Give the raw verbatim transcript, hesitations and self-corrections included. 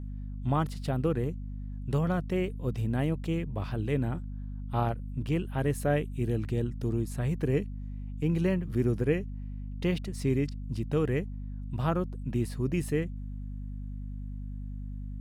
ᱢᱟᱨᱪ ᱪᱟᱸᱫᱳ ᱨᱮ ᱫᱚᱦᱲᱟᱛᱮ ᱚᱫᱷᱤᱱᱟᱭᱚᱠ ᱮ ᱵᱟᱦᱟᱞ ᱞᱮᱱᱟ ᱟᱨ ᱜᱮᱞᱟᱨᱮᱥᱟᱭ ᱤᱨᱟᱹᱞᱜᱮᱞ ᱛᱩᱨᱩᱭ ᱥᱟᱹᱦᱤᱛ ᱨᱮ ᱤᱝᱞᱮᱱᱰ ᱵᱤᱨᱩᱫᱽ ᱨᱮ ᱴᱮᱥᱴ ᱥᱤᱨᱤᱡ ᱡᱤᱛᱟᱹᱣ ᱨᱮ ᱵᱷᱟᱨᱚᱛ ᱫᱤᱥᱦᱩᱫᱤᱥ ᱮ